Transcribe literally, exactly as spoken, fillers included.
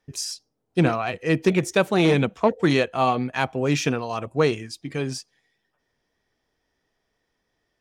it's, you know, I, I think it's definitely an appropriate um, appellation in a lot of ways, because